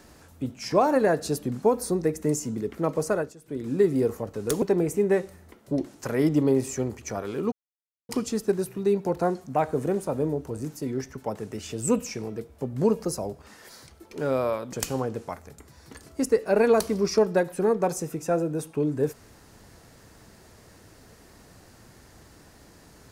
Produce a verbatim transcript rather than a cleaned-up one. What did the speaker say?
Picioarele acestui pod sunt extensibile. Prin apăsarea acestui levier foarte drăguț, putem extinde cu trei dimensiuni picioarele. Lucru ce este destul de important dacă vrem să avem o poziție, eu știu, poate de șezut și nu de pe burtă sau uh, și așa mai departe. Este relativ ușor de acționat, dar se fixează destul de